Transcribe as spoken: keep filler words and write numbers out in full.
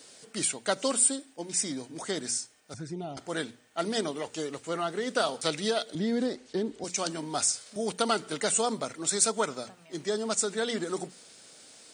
Piso, catorce homicidios, mujeres asesinadas por él, al menos de los que los fueron acreditados. Saldría libre en ocho años más. Hugo Bustamante, el caso Ámbar, no sé si se acuerda, en diez años más saldría libre. No